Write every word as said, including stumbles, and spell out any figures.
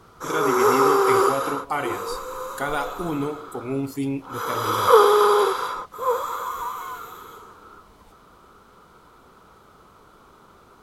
dividido en cuatro áreas, cada uno con un fin determinado.